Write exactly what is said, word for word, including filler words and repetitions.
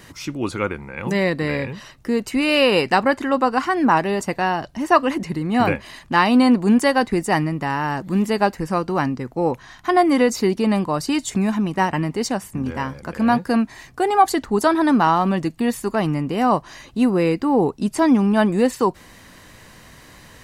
십오 세가 됐네요. 네, 네. 네. 그 뒤에 나브라틸로바가 한 말을 제가 해석을 해드리면 네. 나이는 문제가 되지 않는다. 문제가 돼서도 안 되고 하는 일을 즐기는 것이 중요합니다라는 뜻이었습니다. 네, 그러니까 네. 그만큼 끊임없이 도전하는 마음을 느낄 수가 있는데요. 이 외에도 이천육 년 유에스 오픈